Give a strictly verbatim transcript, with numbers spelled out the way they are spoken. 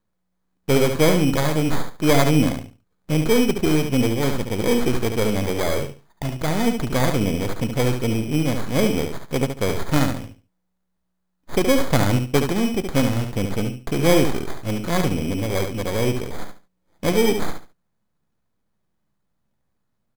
They were grown in gardens Fiorino, and during the period when the Wars of the Roses were getting underway, a guide to gardening was composed in the English language for the first time. So this time, we're going to turn our attention to roses and gardening in the late Middle Ages. And it's